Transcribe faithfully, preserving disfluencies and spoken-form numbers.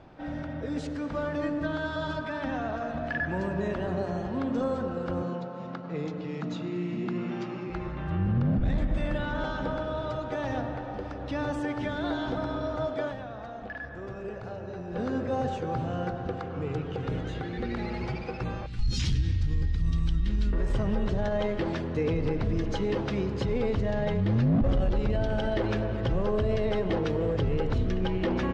इश्क बढ़ता गया मोने राम दोनों एक चीज, मैं तेरा हो गया क्या से क्या हो गया, दूर अलगा शुहाद में समझाए तेरे पीछे पीछे जाए बालियारी होए मोरे।